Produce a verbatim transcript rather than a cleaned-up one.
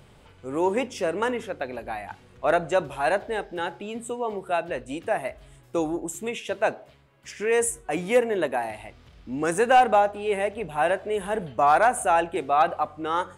रोहित शर्मा ने शतक लगाया और अब जब भारत ने अपना तीन सौवां मुकाबला जीता है तो वो उसमें शतक श्रेयस अय्यर ने लगाया है। मजेदार बात यह है कि भारत ने हर बारह साल के बाद अपना